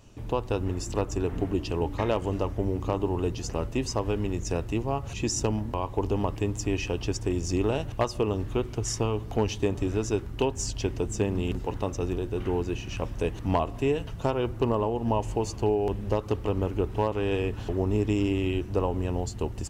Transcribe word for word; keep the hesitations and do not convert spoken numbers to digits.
Toate administrațiile publice locale, având acum un cadru legislativ, să avem inițiativa și să acordăm atenție și acestei zile, astfel încât să conștientizeze toți cetățenii importanța zilei de douăzeci și șapte martie, care până la urmă a fost o dată premergătoare unirii de la o mie nouă sute optsprezece.